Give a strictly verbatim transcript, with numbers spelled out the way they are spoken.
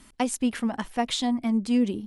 I speak from affection and duty.